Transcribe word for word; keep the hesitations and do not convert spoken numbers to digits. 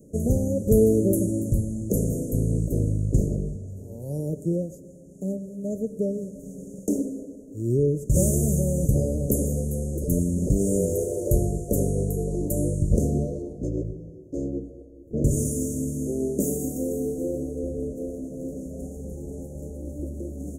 I guess another day is gone.